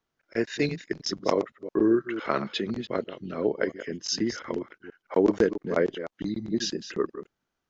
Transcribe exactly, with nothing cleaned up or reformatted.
I think it's about bird hunting, but now I can see how how that might be misinterpreted.